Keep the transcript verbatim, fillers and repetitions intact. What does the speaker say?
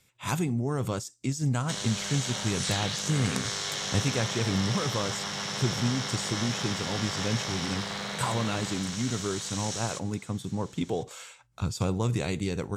having more of us is not intrinsically a bad thing. I think actually having more of us could lead to solutions and all these eventually, you know, colonizing the universe and all that only comes with more people. Uh, so I love the idea that we're